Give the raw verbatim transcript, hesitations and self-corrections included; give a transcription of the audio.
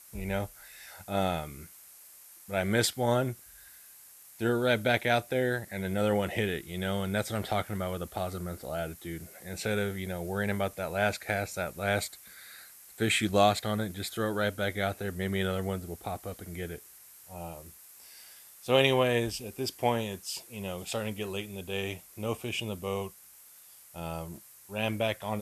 you know. Um, but I missed one, threw it right back out there, and another one hit it, you know. And that's what I'm talking about with a positive mental attitude. Instead of, you know, worrying about that last cast, that last fish you lost on it, just throw it right back out there. Maybe another one will pop up and get it. Um, so anyways, at this point, it's, you know, starting to get late in the day. No fish in the boat. Um, ran back on